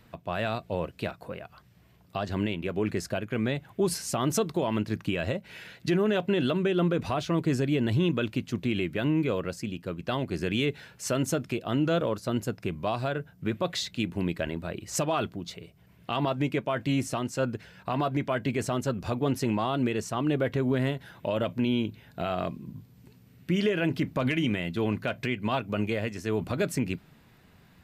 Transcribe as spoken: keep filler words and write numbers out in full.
पाया और क्या खोया। आज हमने इंडिया बोल के इस कार्यक्रम में उस सांसद को आमंत्रित किया है जिन्होंने अपने लंबे लंबे भाषणों के जरिए नहीं बल्कि चुटीले व्यंग्य और रसीली कविताओं के जरिए संसद के अंदर और संसद के बाहर विपक्ष की भूमिका निभाई, सवाल पूछे। आम आदमी के पार्टी सांसद आम आदमी पार्टी के सांसद भगवंत सिंह मान मेरे सामने बैठे हुए हैं और अपनी आ, पीले रंग की पगड़ी में जो उनका ट्रेडमार्क बन गया है, जिसे वो भगत सिंह की